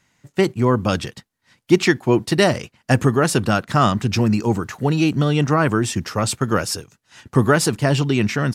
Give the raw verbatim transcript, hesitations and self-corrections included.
fit your budget. Get your quote today at Progressive dot com to join the over twenty-eight million drivers who trust Progressive. Progressive Casualty Insurance